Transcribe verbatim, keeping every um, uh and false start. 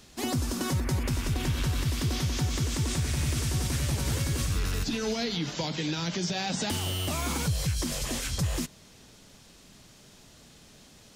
Your way, you fucking knock his ass out.